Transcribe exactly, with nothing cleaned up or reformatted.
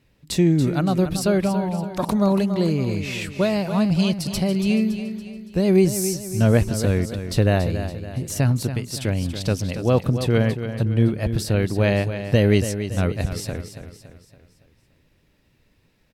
to, to another episode, another episode of Rock and Roll English, English, where I'm here to tell you there is no episode today. It sounds a bit strange, doesn't it? Welcome to a, a new episode where there is no episode.